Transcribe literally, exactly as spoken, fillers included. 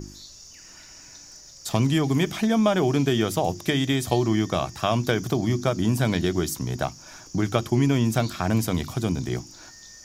전기요금이 팔 년 만에 오른 데 이어서 업계 일 위 서울우유가 다음 달부터 우유값 인상을 예고했습니다. 물가 도미노 인상 가능성이 커졌는데요.